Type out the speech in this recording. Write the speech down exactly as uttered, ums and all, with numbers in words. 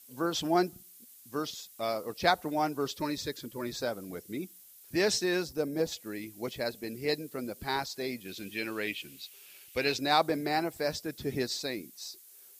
verse one, verse uh, or chapter one, verse twenty-six and twenty-seven with me. This is the mystery which has been hidden from the past ages and generations, but has now been manifested to his saints.